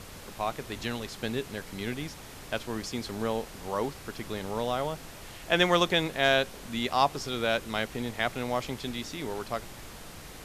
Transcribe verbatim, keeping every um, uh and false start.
their pocket. They generally spend it in their communities. That's where we've seen some real growth, particularly in rural Iowa. And then we're looking at the opposite of that, in my opinion, happening in Washington, D C, where we're talking